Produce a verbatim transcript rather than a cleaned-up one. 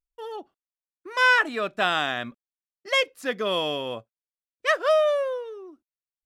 Oh, Mario time! Let's go! Yahoo!